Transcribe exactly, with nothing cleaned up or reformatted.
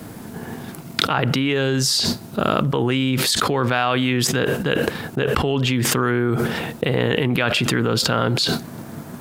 ideas, uh, beliefs, core values that that that pulled you through and, and got you through those times?